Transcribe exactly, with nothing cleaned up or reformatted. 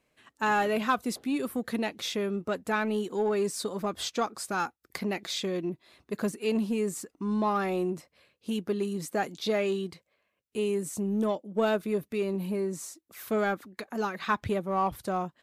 Uh, they have this beautiful connection, but Danny always sort of obstructs that connection because in his mind, he believes that Jade is not worthy of being his forever, like happy ever after.